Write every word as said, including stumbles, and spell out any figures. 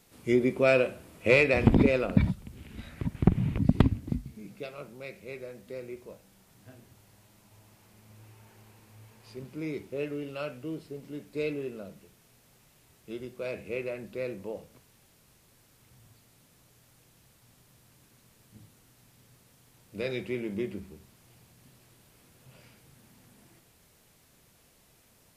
He requires head and tail also. He cannot make head and tail equal. Simply head will not do, simply tail will not do. He requires head and tail both. Then it will be beautiful.